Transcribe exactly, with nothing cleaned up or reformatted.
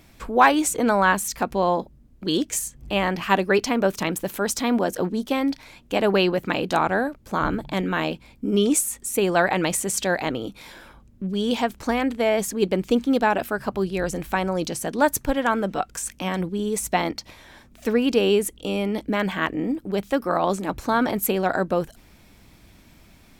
twice in the last couple weeks and had a great time both times. The first time was a weekend getaway with my daughter, Plum, and my niece, Sailor, and my sister, Emmy. We have planned this. We had been thinking about it for a couple years and finally just said, let's put it on the books. And we spent three days in Manhattan with the girls. Now, Plum and Sailor are both